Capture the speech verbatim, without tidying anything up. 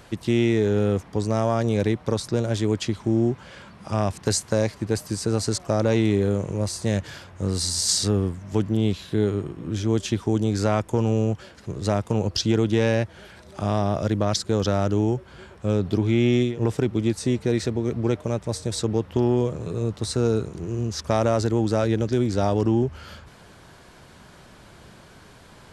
Děti v poznávání ryb, rostlin a živočichů a v testech, ty testy se zase skládají vlastně z vodních živočichů, vodních zákonů, zákonů o přírodě a rybářského řádu. Druhý lov ryb u dětí, který se bude konat vlastně v sobotu, to se skládá ze dvou jednotlivých závodů.